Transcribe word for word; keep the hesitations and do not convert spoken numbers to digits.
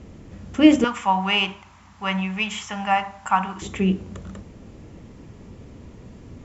Please look for Wade when you reach Sungei Kadut Street.